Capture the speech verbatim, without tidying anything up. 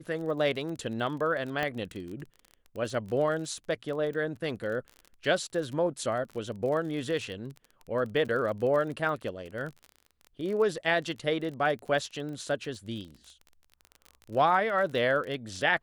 everything relating to number and magnitude, was a born speculator and thinker, just as Mozart was a born musician, or Bidder a born calculator. He was agitated by questions such as these. Why are there exact